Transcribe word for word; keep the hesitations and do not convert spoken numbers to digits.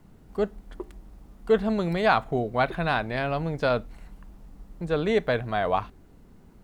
ก็ก็ถ้ามึงไม่อยากผูกมัดขนาดเนี้ยแล้วมึงจะมึงจะรีบไปทำไมวะ